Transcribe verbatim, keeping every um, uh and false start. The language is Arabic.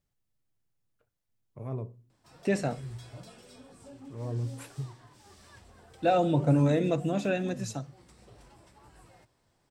غلط. تسعة. غلط. لا، هم كانوا يا إما اتناشر يا إما تسعة.